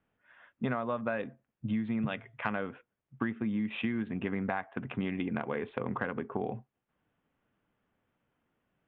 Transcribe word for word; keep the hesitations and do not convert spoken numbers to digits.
you know, I love that using like kind of briefly used shoes and giving back to the community in that way is so incredibly cool.